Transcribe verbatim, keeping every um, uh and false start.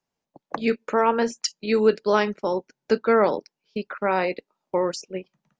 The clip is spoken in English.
“You promised you would blindfold the girl!” he cried hoarsely.